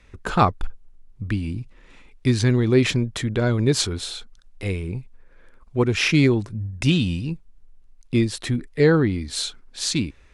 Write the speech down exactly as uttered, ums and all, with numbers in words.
Cup, B, is in relation to Dionysus, A, what a shield, D, is to Ares, C.